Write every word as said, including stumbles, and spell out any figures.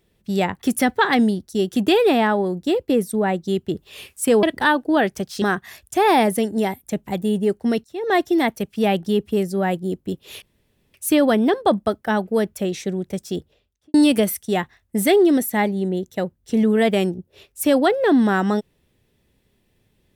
Biya, ki tafi a miƙe, ki daina yawo gefe zuwa gefe. Sai wata ƙaguwar ta ce, ma ta yaya zan iya tafi a daidai kuma ke ma kina tafiya gefe zuwa gefe. Sai wannan babbar ƙaguwar ta yi shiru ta ce, kin yi gaskiya, zan yi misali mai kyau, ki lura da ni. Sai wannan maman